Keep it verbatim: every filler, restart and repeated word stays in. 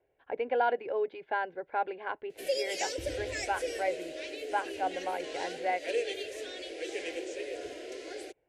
I think a lot of the O G fans were probably happy to hear that to bring back Freddie back on the mic and uh,